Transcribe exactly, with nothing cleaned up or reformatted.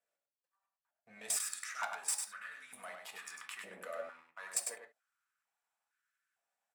Missus Trappist, when I leave my kids in kindergarten, I expect